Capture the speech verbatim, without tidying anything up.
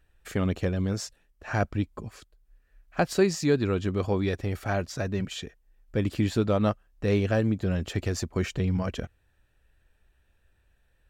فیونا کلمنس تبریک گفت. حدسای زیادی راجع به هویت این فرد زده میشه، ولی کریس و دانا دقیقاً میدونن چه کسی پشت این ماجرا.